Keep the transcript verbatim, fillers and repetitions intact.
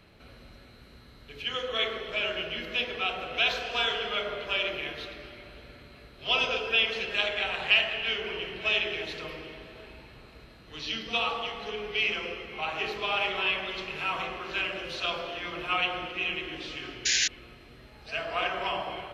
If you're a great competitor and you think about the best player you ever played against, one of the things that that guy had to do when you played against him was you thought you couldn't beat him by his body language and how he presented himself to you and how he competed against you. Is that right or wrong?